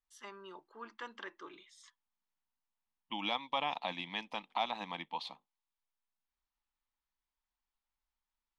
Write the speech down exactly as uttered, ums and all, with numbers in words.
Semioculto entre tules. Tu lámpara alimentan alas de mariposa.